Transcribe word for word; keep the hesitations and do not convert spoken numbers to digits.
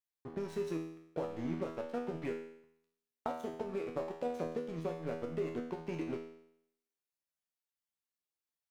đầu tư xây dựng, quản lý và giám sát công việc. Áp dụng công nghệ vào công tác sản xuất kinh doanh là vấn đề được công ty điện lực